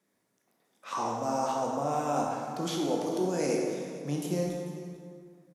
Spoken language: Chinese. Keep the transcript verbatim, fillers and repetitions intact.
好嘛好嘛，都是我不对，明天